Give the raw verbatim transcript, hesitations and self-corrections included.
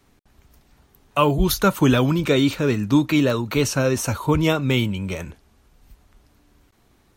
Augusta fue la única hija del duque y la duquesa de Sajonia-Meiningen.